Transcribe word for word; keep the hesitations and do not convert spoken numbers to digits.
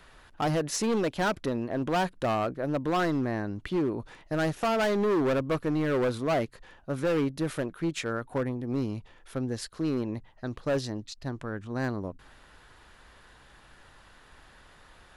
I had seen the captain, and Black Dog, and the blind man, Pew, and I thought I knew what a buccaneer was like, a very different creature, according to me, from this clean and pleasant-tempered landlord.